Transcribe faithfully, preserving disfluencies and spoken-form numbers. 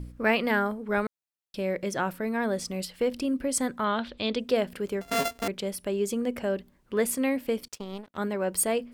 Right now, Romer Care is offering our listeners fifteen percent off and a gift with your purchase by using the code listener fifteen on their website,